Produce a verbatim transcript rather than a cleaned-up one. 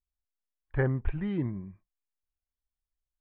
Templin